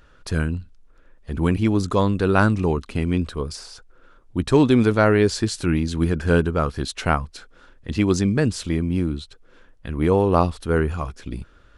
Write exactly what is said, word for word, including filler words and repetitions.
turn, and when he was gone the landlord came in to us. We told him the various histories we had heard about his trout, and he was immensely amused, and we all laughed very heartily.